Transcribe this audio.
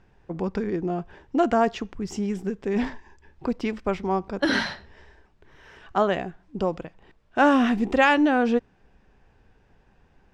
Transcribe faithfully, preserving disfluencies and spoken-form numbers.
роботою на, на дачу з'їздити, котів пожмакати. Але, добре. А, від реального життя